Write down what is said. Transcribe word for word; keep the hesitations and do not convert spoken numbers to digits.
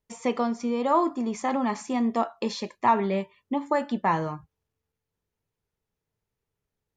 se consideró utilizar un asiento eyectable, no fue equipado.